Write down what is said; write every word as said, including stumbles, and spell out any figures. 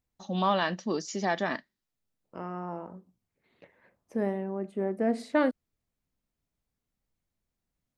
红猫蓝兔七侠传。啊，对，我觉得上